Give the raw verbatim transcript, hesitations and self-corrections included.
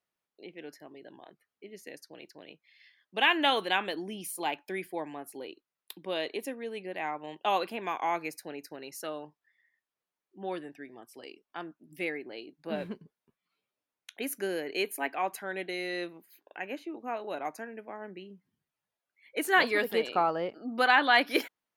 if it'll tell me the month. It just says twenty twenty. But I know that I'm at least like three, four months late. But it's a really good album. Oh, it came out August twenty twenty, so more than three months late. I'm very late, but it's good. It's like alternative. I guess you would call it what? Alternative R and B. It's not That's your what thing. Kids call it, but I like it.